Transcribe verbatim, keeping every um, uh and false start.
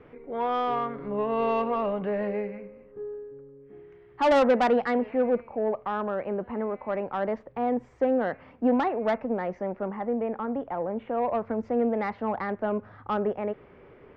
One more day. Hello everybody, I'm here with Cole Armour, independent recording artist and singer. You might recognize him from having been on The Ellen Show or from singing the national anthem on the N H L.